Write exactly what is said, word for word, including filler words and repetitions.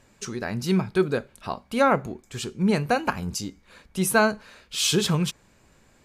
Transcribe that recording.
属于打印机嘛，对不对？好，第二步就是面单打印机。第三，十乘